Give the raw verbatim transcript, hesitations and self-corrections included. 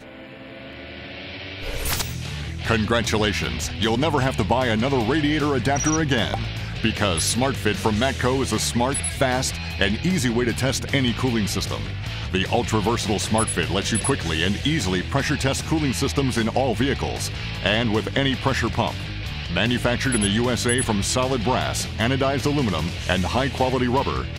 Congratulations, you'll never have to buy another radiator adapter again, because SmartFit from Matco is a smart, fast, and easy way to test any cooling system. The ultra-versatile SmartFit lets you quickly and easily pressure test cooling systems in all vehicles, and with any pressure pump. Manufactured in the U S A from solid brass, anodized aluminum, and high-quality rubber,